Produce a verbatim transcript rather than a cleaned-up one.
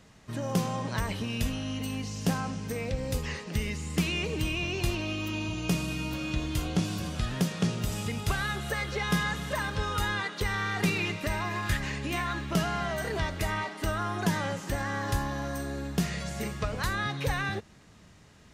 Tong akhiri sampai di sini. Simpan saja semua cerita yang pernah katong rasa. Simpan akan